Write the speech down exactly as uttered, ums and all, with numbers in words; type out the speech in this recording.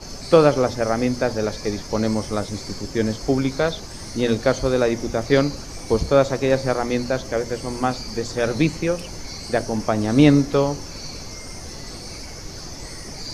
todas las herramientas de las que disponemos las instituciones públicas y, en el caso de la Diputación, pues todas aquellas herramientas que a veces son más de servicios, de acompañamiento,